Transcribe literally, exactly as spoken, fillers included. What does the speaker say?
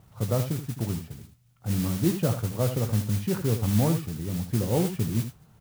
חדש של סיפורים שלי. אני מרגיש שהחברה שלכם תמשיך להיות המול שלי, המוציא לאור שלי,